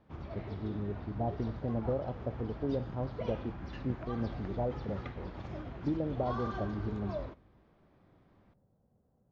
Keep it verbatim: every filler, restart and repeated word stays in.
Ito din si dating senador at kasalukuyang House Deputy Speaker na si Ralph Resco bilang bagong kalihim ng